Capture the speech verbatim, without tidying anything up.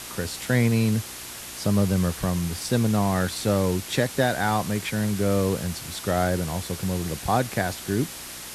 Chris Training. Some of them are from the seminar. So check that out. Make sure and go and subscribe, and also come over to the podcast group